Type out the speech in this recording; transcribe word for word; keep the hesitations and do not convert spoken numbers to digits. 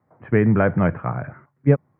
Schweden bleibt neutral. Wir